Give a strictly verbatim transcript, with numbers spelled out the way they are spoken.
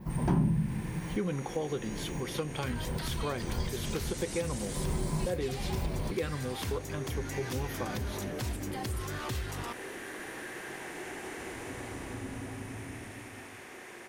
Human qualities were sometimes ascribed to specific animals, that is, the animals were anthropomorphized.